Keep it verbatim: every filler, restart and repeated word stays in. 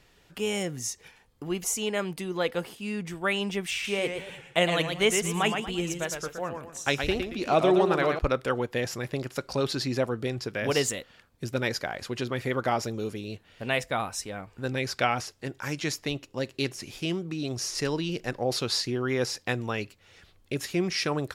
gives. We've seen him do, like, a huge range of shit, shit. And, and, like, like this, this might, might be his best, best performance. I think, I think the, the other one that I would put up there with this, and I think it's the closest he's ever been to this. What is it? Is The Nice Guys, which is my favorite Gosling movie. The Nice Guys, yeah. The Nice Guys. And I just think, like, it's him being silly and also serious, and, like, it's him showing